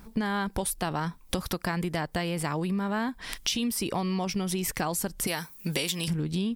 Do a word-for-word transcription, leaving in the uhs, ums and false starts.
samotná postava tohto kandidáta je zaujímavá, čím si on možno získal srdcia bežných ľudí,